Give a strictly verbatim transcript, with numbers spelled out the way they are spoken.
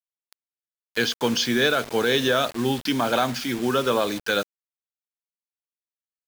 Es considera Corella l'última gran figura de la literatura.